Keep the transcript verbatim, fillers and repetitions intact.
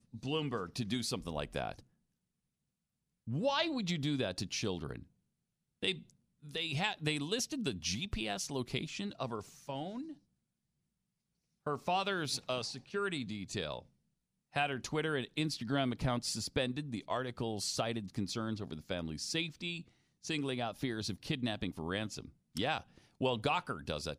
Bloomberg to do something like that. Why would you do that to children? They they had they listed the G P S location of her phone. Her father's uh, security detail had her Twitter and Instagram accounts suspended. The article cited concerns over the family's safety, singling out fears of kidnapping for ransom. Yeah, well, Gawker does that